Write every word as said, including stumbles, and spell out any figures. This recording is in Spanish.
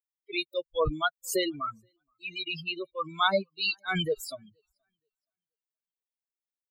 escrito por Matt Selman y dirigido por Mike B. Anderson.